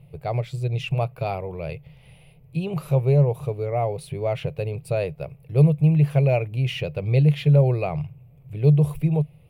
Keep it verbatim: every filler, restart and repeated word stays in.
וכמה שזה נשמע קר אולי. אם חבר או חברה או סביבה שאתה נמצא איתה, לא נותנים לך להרגיש שאתה מלך של העולם, ולא דוחפים